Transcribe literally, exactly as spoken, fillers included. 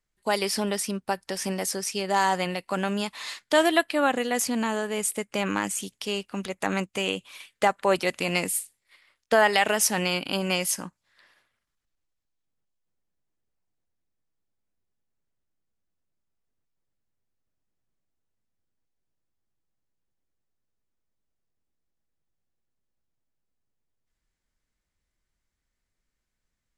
cuáles son los impactos en la sociedad, en la economía, todo lo que va relacionado de este tema, así que completamente te apoyo, tienes toda la razón en, en eso.